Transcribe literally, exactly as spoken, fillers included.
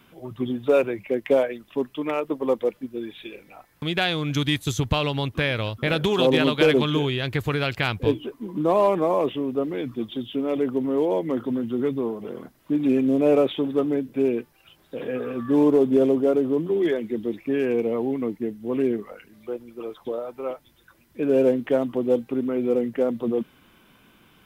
utilizzare Kakà infortunato per la partita di Siena. Mi dai un giudizio su Paolo Montero? Era duro Paolo dialogare Montero, con lui anche fuori dal campo? No, no, assolutamente, eccezionale come uomo e come giocatore, quindi non era assolutamente eh, duro dialogare con lui, anche perché era uno che voleva il bene della squadra ed era in campo dal primo ed era in campo dal